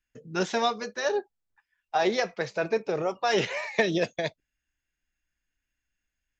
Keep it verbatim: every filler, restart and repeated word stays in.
¿No se va a meter ahí a apestarte tu ropa? Y,